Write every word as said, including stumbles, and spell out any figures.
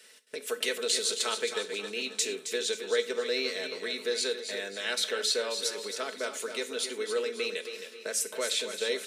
I think forgiveness is a topic that we need to visit regularly and revisit and ask ourselves, if we talk about forgiveness, do we really mean it? That's the question today.